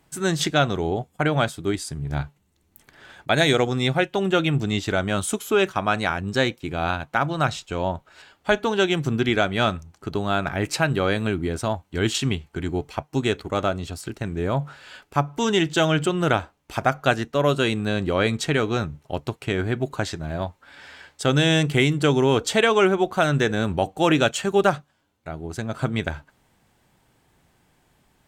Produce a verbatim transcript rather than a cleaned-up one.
쓰는 시간으로 활용할 수도 있습니다. 만약 여러분이 활동적인 분이시라면 숙소에 가만히 앉아있기가 따분하시죠. 활동적인 분들이라면 그동안 알찬 여행을 위해서 열심히 그리고 바쁘게 돌아다니셨을 텐데요. 바쁜 일정을 쫓느라 바닥까지 떨어져 있는 여행 체력은 어떻게 회복하시나요? 저는 개인적으로 체력을 회복하는 데는 먹거리가 최고다 라고 생각합니다.